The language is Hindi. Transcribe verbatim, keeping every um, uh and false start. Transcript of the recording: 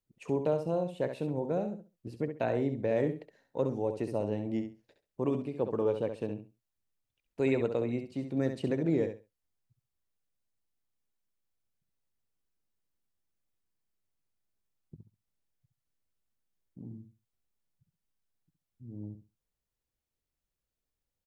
छोटा सा सेक्शन होगा जिसमें टाई बेल्ट और वॉचेस आ जाएंगी, और उनके कपड़ों का सेक्शन। तो ये बताओ, ये चीज तुम्हें अच्छी लग रही है? हम्म, हम्म,